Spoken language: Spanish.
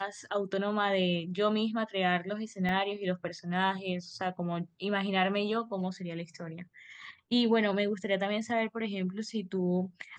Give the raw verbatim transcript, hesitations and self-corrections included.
más autónoma de yo misma crear los escenarios y los personajes, o sea, como imaginarme yo cómo sería la historia. Y bueno, me gustaría también saber, por ejemplo, si tú